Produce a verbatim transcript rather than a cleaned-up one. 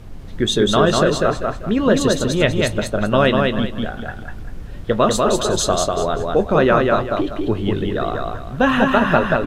Kysyi naiselta, millaisesta miehestä tämä nainen pitää. Ja vastauksen saatuaan Pokaja pikkuhiljaa, vähän vähältä